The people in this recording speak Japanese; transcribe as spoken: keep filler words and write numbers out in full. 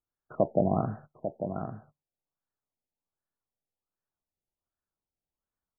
かったな、かかったな。